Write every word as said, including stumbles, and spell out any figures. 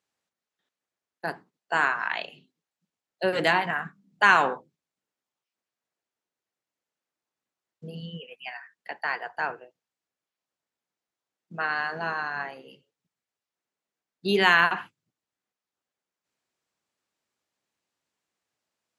กระต่าย เออได้นะ เต่า นี่เป็นไงล่ะกระต่ายและเต่าเลย ม้าลาย ยีราฟ